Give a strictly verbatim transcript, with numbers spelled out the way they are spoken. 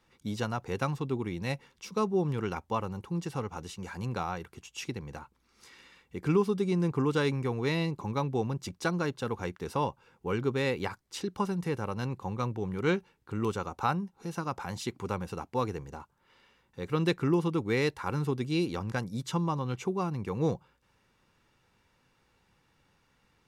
이자나 배당 소득으로 인해 추가 보험료를 납부하라는 통지서를 받으신 게 아닌가 이렇게 추측이 됩니다. 근로소득이 있는 근로자인 경우엔 건강보험은 직장가입자로 가입돼서 월급의 약 칠 퍼센트에 달하는 건강보험료를 근로자가 반, 회사가 반씩 부담해서 납부하게 됩니다. 그런데 근로소득 외에 다른 소득이 연간 이천만 원을 초과하는 경우